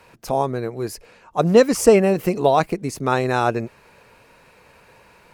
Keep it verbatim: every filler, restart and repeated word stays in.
time, and it was, I've never seen anything like it, this Maynard. And